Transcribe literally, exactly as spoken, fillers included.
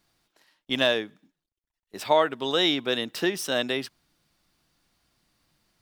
You know, it's hard to believe, but in two Sundays,